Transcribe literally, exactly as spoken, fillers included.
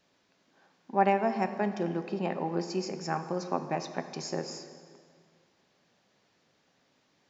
Whatever happened to looking at overseas examples for best practices?